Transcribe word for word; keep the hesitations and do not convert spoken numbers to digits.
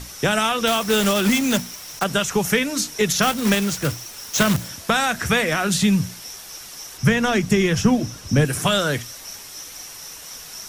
Jeg har aldrig oplevet noget lignende, at der skulle findes et sådan menneske, som bare kvæg alle sine venner i D S U, Mette Frederiksen.